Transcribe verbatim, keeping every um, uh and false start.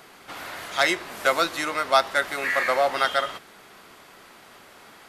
five double zero में बात करके उन पर दबाव बनाकर